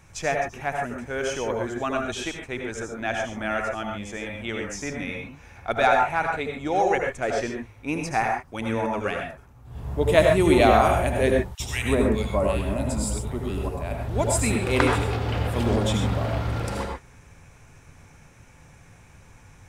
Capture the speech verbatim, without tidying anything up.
chat to Catherine Kershaw, who's one of the shipkeepers at the National Maritime Museum here in Sydney, about how to keep your reputation intact when you're on the ramp. Well, Kath, here we are at the dreaded boat unit. Just quickly look at that. What's the etiquette for launching a boat?